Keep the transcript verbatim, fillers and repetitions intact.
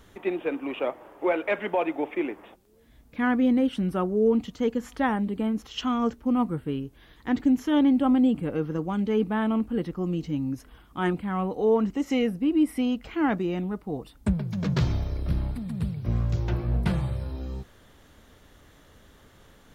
In Saint Lucia, well, everybody go feel it. Caribbean nations are warned to take a stand against child pornography and concern in Dominica over the one-day ban on political meetings. I'm Carol Orr, and this is B B C Caribbean Report.